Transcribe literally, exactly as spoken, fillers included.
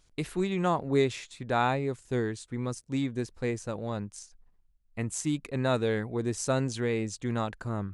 If we do not wish to die of thirst, we must leave this place at once, and seek another where the sun's rays do not come.